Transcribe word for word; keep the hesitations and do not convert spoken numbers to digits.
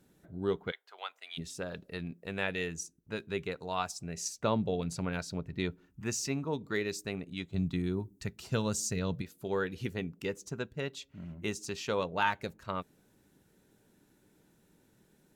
real quick to one thing you said, and, and that is that they get lost and they stumble when someone asks them what they do. The single greatest thing that you can do to kill a sale before it even gets to the pitch mm. is to show a lack of confidence.